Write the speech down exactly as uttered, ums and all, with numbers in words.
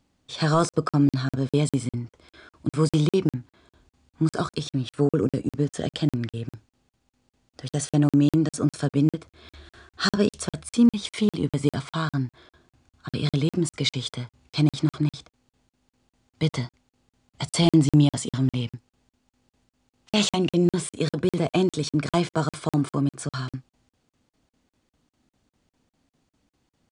ich herausbekommen habe, wer sie sind und wo sie leben, muss auch ich mich wohl oder übel zu erkennen geben. Durch das Phänomen, das uns verbindet, habe ich zwar ziemlich viel über sie erfahren, aber ihre Lebensgeschichte kenne ich noch nicht. Bitte, erzählen Sie mir aus Ihrem Leben. Welch ein Genuss, Ihre Bilder endlich in greifbarer Form vor mir zu haben.